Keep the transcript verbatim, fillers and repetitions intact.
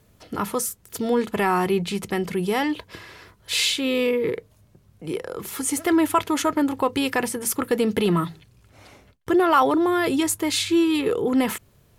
A fost mult prea rigid pentru el și sistemul e foarte ușor pentru copiii care se descurcă din prima. Până la urmă, este și un efort